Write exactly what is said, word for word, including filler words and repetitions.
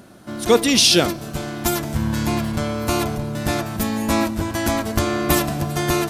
Scottish.